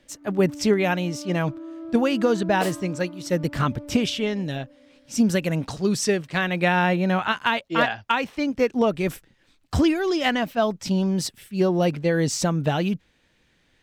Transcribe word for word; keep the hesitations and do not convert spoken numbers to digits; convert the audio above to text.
with Sirianni's, you know, the way he goes about his things, like you said, the competition, the, he seems like an inclusive kind of guy. You know, I I, yeah. I I think that, look, if clearly N F L teams feel like there is some value,